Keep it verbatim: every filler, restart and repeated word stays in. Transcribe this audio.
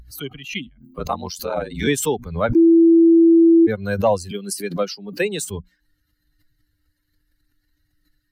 С той причине. Потому что ю эс Open, наверное, дал зеленый свет большому теннису.